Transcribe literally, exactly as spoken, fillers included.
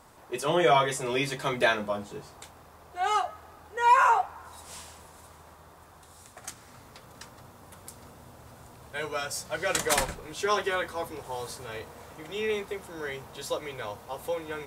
It's only August and the leaves are coming down in bunches. No! No! Hey Wes, I've got to go. I'm sure I'll get a call from the halls tonight. If you need anything from Marie, just let me know. I'll phone young